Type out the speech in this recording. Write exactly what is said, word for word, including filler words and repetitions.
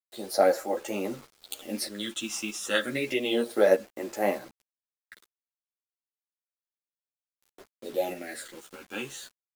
in size fourteen, and some U T C seventy denier thread in tan. Lay down a nice little thread base.